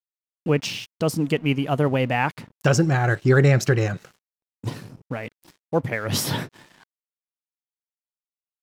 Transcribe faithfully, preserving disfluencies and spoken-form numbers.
which doesn't get me the other way back. Doesn't matter. You're in Amsterdam. Right. Or Paris.